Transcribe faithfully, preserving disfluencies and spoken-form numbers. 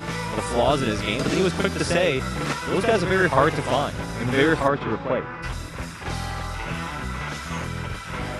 the flaws in his game, but then he was quick to say, those guys are very hard to find and very hard to replace.